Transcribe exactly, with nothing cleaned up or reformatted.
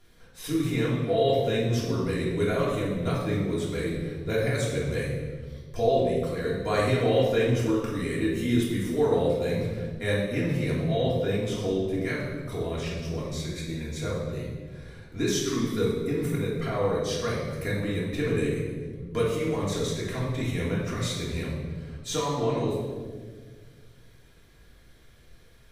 Through him all things were made. Without him nothing was made that has been made. Paul declared, by him all things were created. He is before all things, and in him all things hold together. Colossians one, sixteen and seventeen. This truth of infinite power and strength can be intimidating, but he wants us to come to him and trust in him. Psalm one oh